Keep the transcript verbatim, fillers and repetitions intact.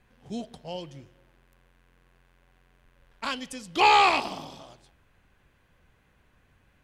who called you. And it is God